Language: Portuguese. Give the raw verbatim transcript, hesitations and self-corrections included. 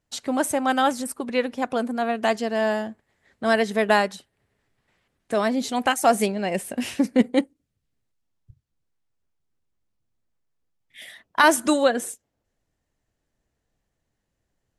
Acho que uma semana elas descobriram que a planta, na verdade, era... não era de verdade. Então a gente não tá sozinho nessa. As duas.